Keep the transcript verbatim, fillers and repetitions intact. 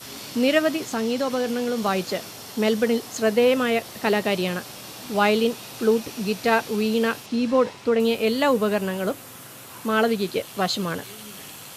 നിരവധി സംഗീതോപകരണങ്ങളും വായിച്ച് മെൽബണിൽ ശ്രദ്ധേയമായ കലാകാരിയാണ്. വയലിൻ, ഫ്ലൂട്ട്, ഗിറ്റാർ, വീണ, കീബോർഡ് തുടങ്ങിയ എല്ലാ ഉപകരണങ്ങളും മാളവികയ്ക്ക് വശമാണ്.